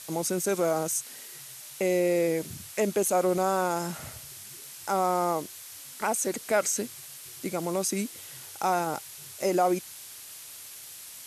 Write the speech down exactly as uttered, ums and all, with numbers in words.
estamos encerradas, eh, empezaron a, a acercarse, digámoslo así, a el hábitat